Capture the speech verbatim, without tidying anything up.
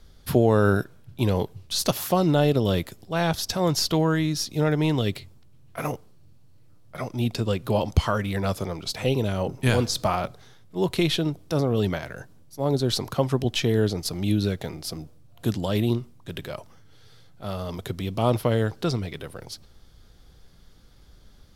for, you know, just a fun night of like laughs, telling stories. You know what I mean? Like, I don't, I don't need to like go out and party or nothing. I'm just hanging out yeah. one spot. The location doesn't really matter. As long as there's some comfortable chairs and some music and some good lighting, good to go. Um, it could be a bonfire. Doesn't make a difference.